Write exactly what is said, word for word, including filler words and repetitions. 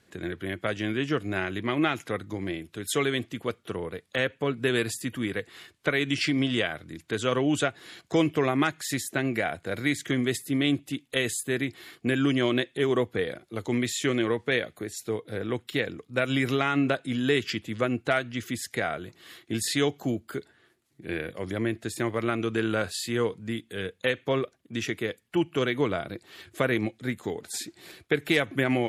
nelle prime pagine dei giornali, ma un altro argomento, il Sole ventiquattro Ore. Apple deve restituire tredici miliardi. Il Tesoro U S A contro la maxi stangata, a rischio investimenti esteri nell'Unione Europea. La Commissione Europea, questo è l'occhiello, dall'Irlanda illeciti, vantaggi fiscali. Il C E O Cook, eh, ovviamente stiamo parlando del C E O di eh, Apple, dice che è tutto regolare, faremo ricorsi. Perché abbiamo